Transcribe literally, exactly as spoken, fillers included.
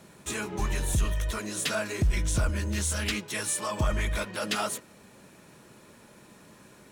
Тех будет суд, кто не сдали экзамен. Не сорите словами, когда нас